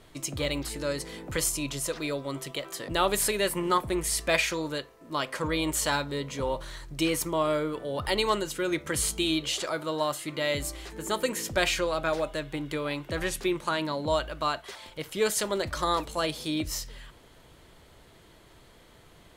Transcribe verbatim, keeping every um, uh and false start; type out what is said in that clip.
to getting to those prestiges that we all want to get to. Now obviously there's nothing special that like Korean Savage or Dismo or anyone that's really prestiged over the last few days, there's nothing special about what they've been doing. They've just been playing a lot, but if you're someone that can't play heaps,